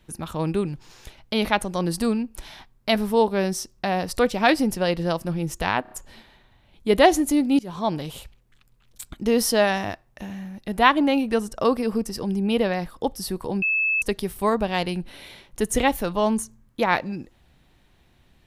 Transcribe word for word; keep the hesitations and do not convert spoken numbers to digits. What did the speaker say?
het maar gewoon doen. En je gaat dat dan dus doen. En vervolgens uh, stort je huis in terwijl je er zelf nog in staat. Ja, dat is natuurlijk niet zo handig. Dus uh, uh, daarin denk ik dat het ook heel goed is om die middenweg op te zoeken. Om een stukje voorbereiding te treffen. Want ja,